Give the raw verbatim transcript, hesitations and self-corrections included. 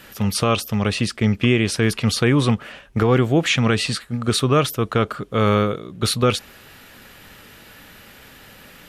царством, Российской империей, Советским Союзом. Говорю в общем, российское государство как государство